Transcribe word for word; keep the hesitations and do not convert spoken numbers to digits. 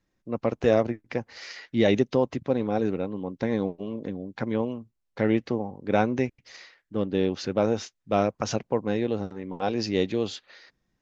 una parte de África, y hay de todo tipo de animales, ¿verdad? Nos montan en un, en un camión, carrito grande, donde usted va a, va a pasar por medio de los animales y ellos